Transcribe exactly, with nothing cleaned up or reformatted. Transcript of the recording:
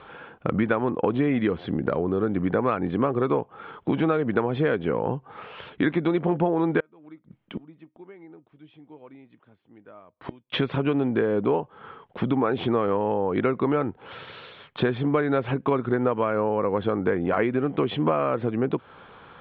미담은 어제의 일이었습니다. 오늘은 이제 미담은 아니지만 그래도 꾸준하게 미담하셔야죠. 이렇게 눈이 펑펑 오는데도 우리 우리 집 꼬맹이는 구두 신고 어린이집 갔습니다. 부츠 사줬는데도 구두만 신어요. 이럴 거면 제 신발이나 살 걸 그랬나 봐요 라고 하셨는데 이 아이들은 또 신발 사주면 또